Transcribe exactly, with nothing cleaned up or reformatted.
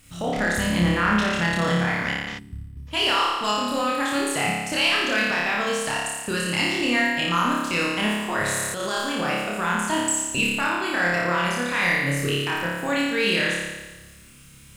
whole person in a non-judgmental environment. Hey y'all, welcome to Woman Crush Wednesday. Today I'm joined by Beverly Stutz, who is an engineer, a mom of two, and of course, the lovely wife of Ron Stutz. You've probably heard that Ron is retiring this week after forty-three years